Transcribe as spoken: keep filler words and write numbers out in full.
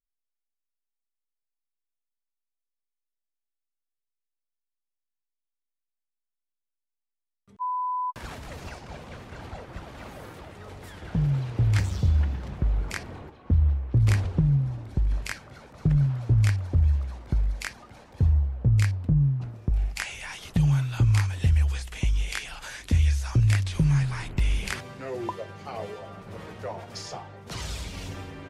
Know the power of the dark side.